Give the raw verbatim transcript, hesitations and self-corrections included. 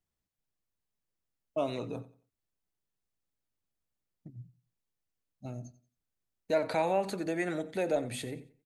Anladım. Evet. Ya kahvaltı bir de beni mutlu eden bir şey.